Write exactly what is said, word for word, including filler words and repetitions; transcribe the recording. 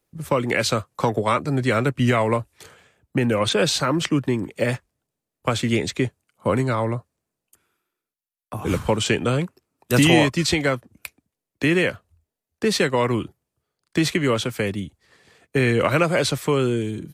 befolkningen, altså konkurrenterne, de andre biavlere, men også af sammenslutningen af brasilianske honningavlere. Oh. Eller producenter, ikke? Jeg de, tror... de tænker, det der, det ser godt ud. Det skal vi også have fat i. Øh, og han har altså fået